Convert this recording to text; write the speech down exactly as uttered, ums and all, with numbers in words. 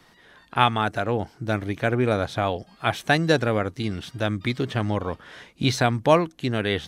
A Mataró, d'en Ricard Viladasau, Estany de Travertins, d'en Pito Chamorro, i Sant Pol Quinores,